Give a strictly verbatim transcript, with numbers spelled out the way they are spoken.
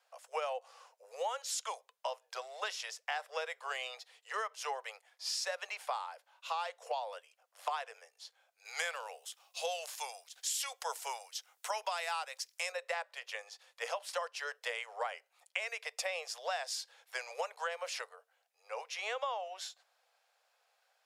Well, one scoop of delicious Athletic Greens, you're absorbing seventy-five high-quality vitamins, minerals, whole foods, superfoods, probiotics, and adaptogens to help start your day right. And it contains less than one gram of sugar. No G M Os.